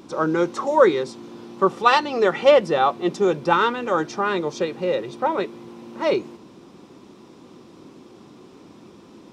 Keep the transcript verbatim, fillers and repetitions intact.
are notorious for flattening their heads out into a diamond or a triangle shaped head. He's probably, hey,